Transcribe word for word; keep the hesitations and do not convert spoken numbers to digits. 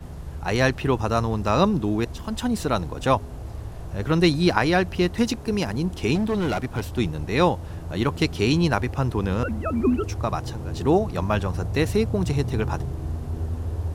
아이알피로 받아놓은 다음 노후에 천천히 쓰라는 거죠. 그런데 이 아이알피의 퇴직금이 아닌 개인 돈을 납입할 수도 있는데요. 이렇게 개인이 납입한 돈은 연금 저축과 마찬가지로 연말정산 때 세액공제 혜택을 받습니다.